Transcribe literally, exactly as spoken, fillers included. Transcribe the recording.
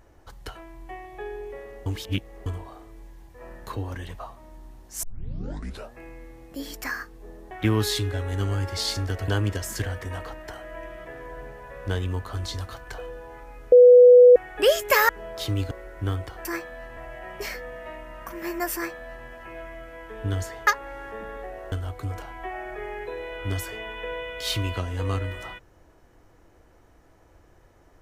あった。のみものは壊れれば無理だ。リーダー。両親が目の前で死んだと涙すら出なかった。何も感じなかった。リーダー。君がなんだ。ごめんなさい。なぜ泣くのだ。なぜ君が謝るのだ。